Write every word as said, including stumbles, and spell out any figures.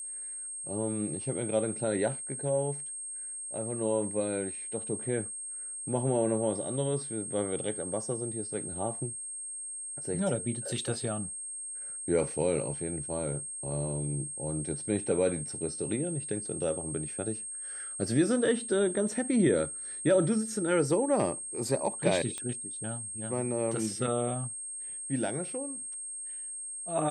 Ähm, ich habe mir gerade eine kleine Yacht gekauft. Einfach nur, weil ich dachte, okay, machen wir aber noch mal was anderes, wir- weil wir direkt am Wasser sind. Hier ist direkt ein Hafen. Ja, da sechzehn. bietet sich das ja an. Ja, voll, auf jeden Fall. Ähm, und jetzt bin ich dabei, die zu restaurieren. Ich denke, so in drei Wochen bin ich fertig. Also wir sind echt äh, ganz happy hier. Ja, und du sitzt in Arizona. Das ist ja auch geil. Richtig, richtig, ja, Ich ja. meine, ähm, Das, wie, äh, wie lange schon?